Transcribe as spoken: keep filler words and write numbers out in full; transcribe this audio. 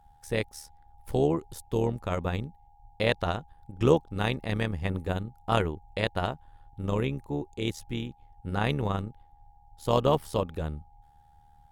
X x four storm carbine, এটা Glock nine M M handgun আৰু এটা নৰিংকো H P nine one sawed off shotgun.